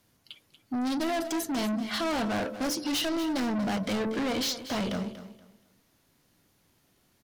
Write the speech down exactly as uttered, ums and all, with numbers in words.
Neither of these men, however, was usually known by their Irish title.